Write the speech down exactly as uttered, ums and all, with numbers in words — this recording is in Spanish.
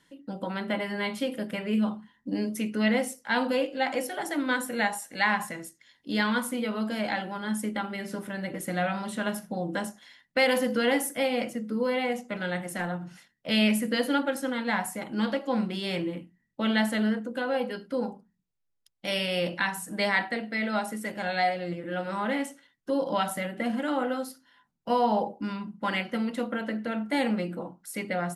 Un comentario de una chica que dijo, "Mm, si tú eres, aunque la- eso lo hacen más las láseres, y aún así yo veo que algunas sí también sufren de que se le abran mucho las puntas, pero si tú eres, eh, si tú eres, perdón, la rizada, eh, si tú eres una persona lacia, no te conviene por la salud de tu cabello, tú eh, haz- dejarte el pelo así secar al aire libre. Lo mejor es tú o hacerte rolos o mm, ponerte mucho protector térmico si te vas